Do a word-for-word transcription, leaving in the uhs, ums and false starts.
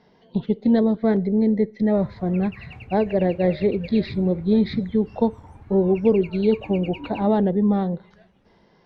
inshuti n'abavandimwe ndetse n'abafana bagaragaje ibyishimo byinshi by'uko uru rugo rugiye kunguka abana b'impanga